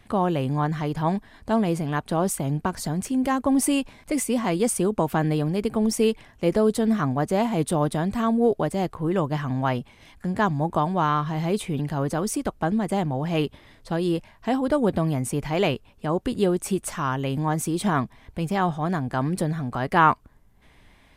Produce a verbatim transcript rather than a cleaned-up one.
個離岸系統。當你成立咗成百上千家公司，即使係一小部分利用呢啲公司嚟到進行或者係助長貪污或者係賄賂嘅行為，更加唔好講話係喺全球走私毒品或者係武器。所以喺好多活動人士睇嚟，有必要徹查離岸市場，並且有可能咁進行改革。